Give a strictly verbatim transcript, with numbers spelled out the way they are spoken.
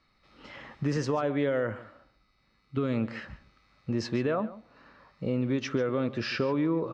This is why we are doing this video, in which we are going to show you